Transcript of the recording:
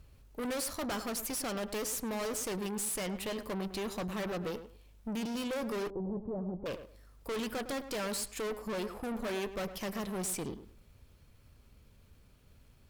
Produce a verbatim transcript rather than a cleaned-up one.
ঊনৈছশ বাষষ্ঠি চনতে স্মল ছেভিংছ চেণ্ট্ৰেল কমিটিৰ সভাৰ বাবে দিল্লীলৈ গৈ উভতি আহোঁতে কলিকতাত তেওঁৰ ষ্ট্ৰোক হৈ সোঁভৰিৰ পক্ষাঘাত হৈছিল।